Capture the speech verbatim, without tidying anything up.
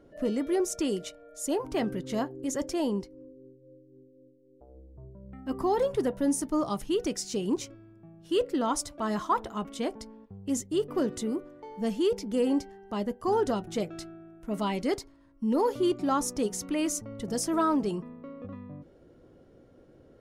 Equilibrium stage, same temperature is attained. According to the principle of heat exchange, heat lost by a hot object is equal to the heat gained by the cold object, provided no heat loss takes place to the surrounding.